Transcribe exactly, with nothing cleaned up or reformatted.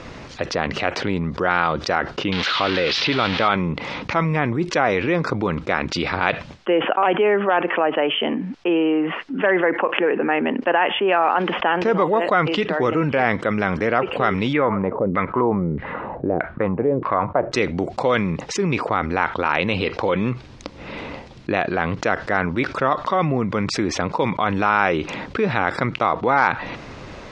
อาจารย์แคทเธอรีนบราวน์จาก King's College ที่ลอนดอนทำงานวิจัยเรื่องขบวนการจิฮาด This idea of radicalization is very very popular at the moment but actually our understanding เธอบอกว่าความคิดหัวรุนแรงกำลังได้รับความนิยมในคนบางกลุ่มและเป็นเรื่องของปัจเจกบุคคลซึ่งมีความหลากหลายในเหตุผลและหลังจากการวิเคราะห์ข้อมูลบนสื่อสังคมออนไลน์เพื่อหาคำตอบว่า